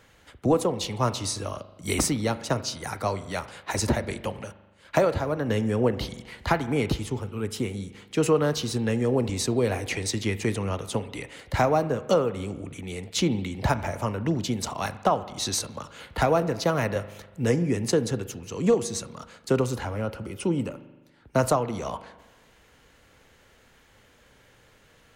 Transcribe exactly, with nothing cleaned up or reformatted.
不过这种情况其实呃也是一样，像挤牙膏一样，还是太被动了。还有台湾的能源问题，它里面也提出很多的建议，就说呢，其实能源问题是未来全世界最重要的重点。台湾的二零五零年净零碳排放的路径草案到底是什么？台湾的将来的能源政策的主轴又是什么？这都是台湾要特别注意的。那照例哦。